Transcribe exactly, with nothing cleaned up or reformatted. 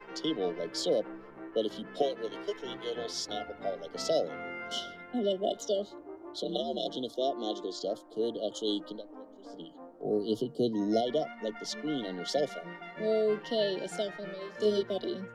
table like syrup, but if you pull it really quickly, it'll snap apart like a solid. I love that stuff. So now imagine if that magical stuff could actually conduct electricity, or if it could light up like the screen on your cell phone. Okay, a cell phone is silly buddy.